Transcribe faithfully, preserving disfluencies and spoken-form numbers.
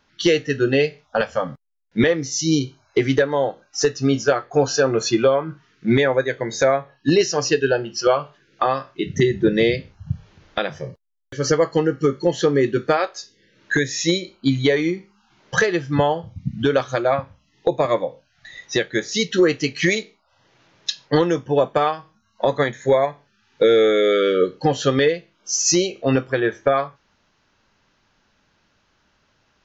qui a été donné à la femme. Même si, évidemment, cette mitzvah concerne aussi l'homme, mais on va dire comme ça, l'essentiel de la mitzvah a été donné à la femme. Il faut savoir qu'on ne peut consommer de pâte que si il y a eu prélèvement de la challah auparavant. C'est-à-dire que si tout a été cuit, on ne pourra pas, encore une fois, euh, consommer si on ne prélève pas